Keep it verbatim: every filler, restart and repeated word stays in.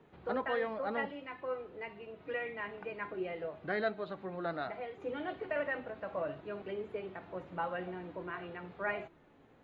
Total, ano po yung totally ano? na ako naging clear na hindi na ako yellow. Dahilan po sa formula na? Dahil sinunod ko talaga ang protocol. Yung cleansing, tapos bawal nun kumain ng fries.